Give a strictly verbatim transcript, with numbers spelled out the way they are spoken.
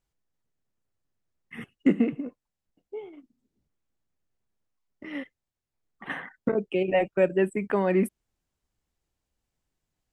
Ok, de acuerdo, así como dices.